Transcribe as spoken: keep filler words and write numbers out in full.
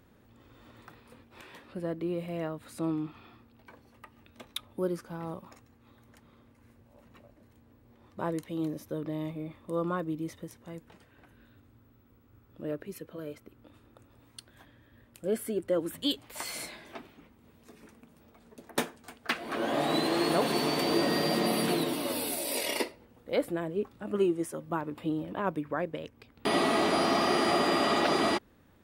Because I did have some, what is called, bobby pins and stuff down here. Well, it might be this piece of paper. Well, a piece of plastic. Let's see if that was it. Nope. That's not it. I believe it's a bobby pin. I'll be right back.